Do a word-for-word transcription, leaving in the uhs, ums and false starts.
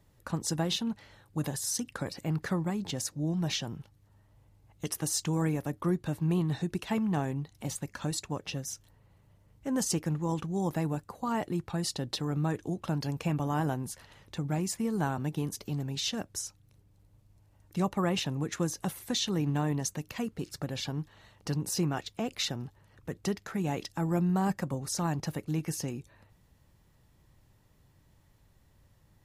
Conservation with a secret and courageous war mission. It's the story of a group of men who became known as the Coast Watchers. In the Second World War, they were quietly posted to remote Auckland and Campbell Islands to raise the alarm against enemy ships. The operation, which was officially known as the Cape Expedition, didn't see much action, but did create a remarkable scientific legacy.